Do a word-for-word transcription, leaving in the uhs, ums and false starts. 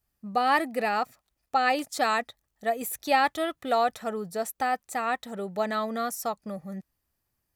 Bar graph, pie chart, र scatter प्लटहरू जस्ता चार्टहरू बनाउन सक्नुहुन्छ।